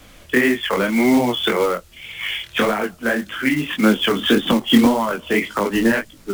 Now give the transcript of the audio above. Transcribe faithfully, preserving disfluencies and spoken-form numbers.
sur l'amour, sur, sur l'altruisme, sur ce sentiment assez extraordinaire qui peut